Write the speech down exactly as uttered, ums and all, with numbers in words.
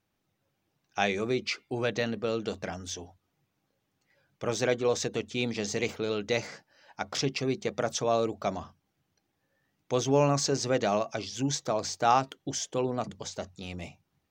A Jovič uveden byl do transu. Prozradilo se to tím, že zrychlil dech a křečovitě pracoval rukama. Pozvolna se zvedal, až zůstal stát u stolu nad ostatními.